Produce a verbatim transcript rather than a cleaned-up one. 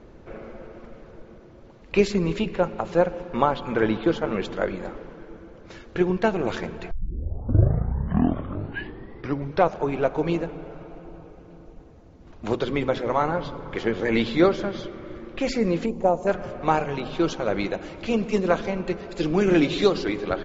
¿Qué significa hacer más religiosa nuestra vida? Preguntad a la gente. Preguntad hoy en la comida. Vosotras mismas hermanas, que sois religiosas, ¿qué significa hacer más religiosa la vida? ¿Qué entiende la gente? Esto es muy religioso, dice la gente.